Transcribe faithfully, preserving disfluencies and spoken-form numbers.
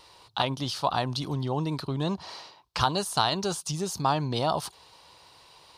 eigentlich vor allem die Union, den Grünen. Kann es sein, dass dieses Mal mehr auf